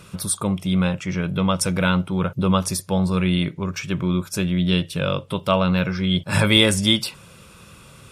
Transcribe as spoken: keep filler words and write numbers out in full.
francúzskom týme, čiže domáca Grand Tour, domáci sponzori určite budú chcieť vidieť Total Energy hviezdiť.